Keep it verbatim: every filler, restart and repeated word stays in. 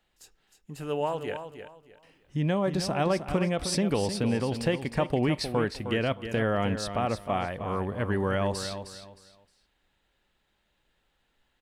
into the wild yet. You know, I just you know, I, I like just, putting I like up putting singles, singles, and it'll and take it'll a couple take weeks for it to get up there on Spotify or everywhere else.